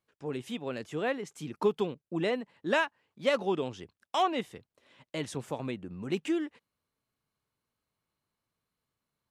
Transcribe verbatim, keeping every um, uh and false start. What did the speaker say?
Pour les fibres naturelles, style coton ou laine, là, il y a gros danger. En effet, elles sont formées de molécules